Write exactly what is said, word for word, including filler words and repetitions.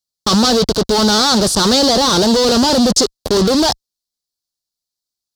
அம்மா வீட்டுக்கு போனா அங்க சமையலறை அலங்கோலமா இருந்துச்சு. கொடுமை.